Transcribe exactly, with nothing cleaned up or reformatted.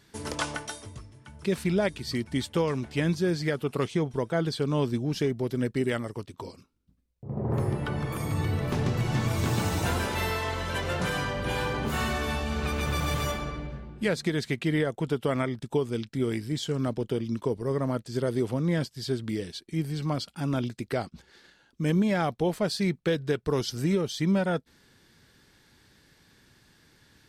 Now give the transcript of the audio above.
Και φυλάκιση της Storm Tienges για το τροχαίο που προκάλεσε ενώ οδηγούσε υπό την επίρρεια ναρκωτικών. Γεια σας κυρίες και κύριοι, ακούτε το αναλυτικό δελτίο ειδήσεων από το ελληνικό πρόγραμμα της ραδιοφωνίας της ες μπι ες. Είδης μας αναλυτικά. Με μία απόφαση πέντε προς δύο σήμερα